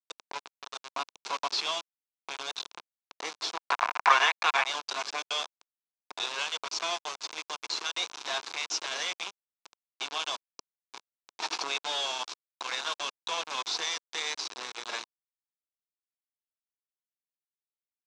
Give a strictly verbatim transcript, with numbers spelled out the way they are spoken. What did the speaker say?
información, pero es, es un proyecto que venimos trabajando desde el año pasado con Silicon Misiones y la agencia D E M I, y bueno, estuvimos corriendo con todos los docentes, eh,